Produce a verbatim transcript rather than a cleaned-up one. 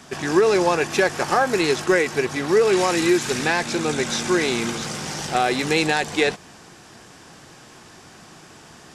If you really want to check, the harmony is great, but if you really want to use the maximum extremes, uh, you may not get